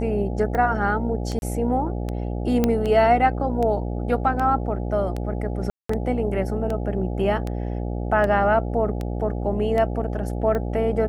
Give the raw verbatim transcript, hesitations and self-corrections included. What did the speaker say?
Sí, yo trabajaba muchísimo y mi vida era como, yo pagaba por todo, porque pues obviamente el ingreso me lo permitía, pagaba por, por comida, por transporte, yo